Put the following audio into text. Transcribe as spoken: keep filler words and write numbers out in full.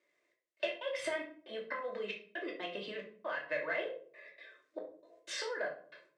It makes sense that you probably shouldn't make a huge deal out of it, right? Well, sort of.